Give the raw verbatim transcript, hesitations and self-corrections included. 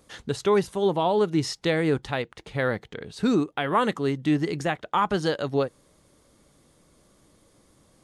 The story's full of all of these stereotyped characters who, ironically, do the exact opposite of what